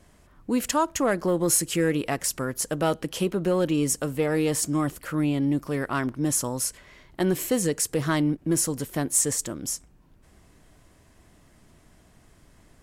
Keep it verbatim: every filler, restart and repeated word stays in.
We've talked to our global security experts about the capabilities of various North Korean nuclear-armed missiles and the physics behind missile defense systems.